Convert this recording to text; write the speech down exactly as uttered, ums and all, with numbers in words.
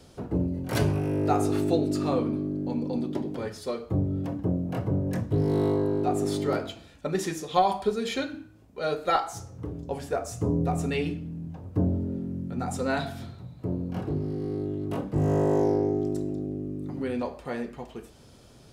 That's a full tone on, on the double bass, so that's a stretch. And this is half position, uh, that's, obviously that's, that's an E, and that's an F. I'm really not playing it properly.